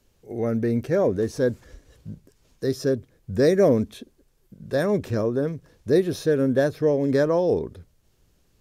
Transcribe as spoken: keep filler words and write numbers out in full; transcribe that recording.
one being killed. They said, they said they don't, they don't kill them. They just sit on death row and get old.